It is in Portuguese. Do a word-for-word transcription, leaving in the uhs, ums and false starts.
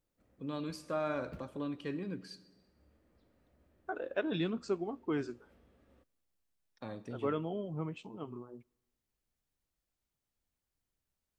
No anúncio tá, tá falando que é Linux? Cara, era Linux alguma coisa, cara. Ah, entendi. Agora eu não, realmente não lembro, mas...